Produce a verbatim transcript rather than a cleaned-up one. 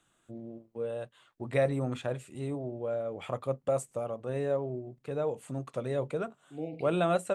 و- وجري ومش عارف ايه و- وحركات بقى استعراضية وكده وفنون قتالية وكده، ممكن. ولا مثلا